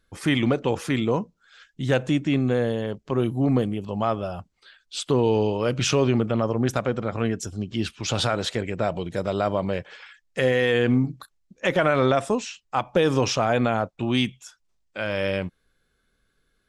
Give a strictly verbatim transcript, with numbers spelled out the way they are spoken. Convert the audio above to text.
οφείλουμε, το οφείλω, γιατί την ε, προηγούμενη εβδομάδα στο επεισόδιο με την αναδρομή στα πέτρινα χρόνια της Εθνικής, που σας άρεσε και αρκετά από ό,τι καταλάβαμε, ε, έκανα ένα λάθος, απέδωσα ένα tweet ε,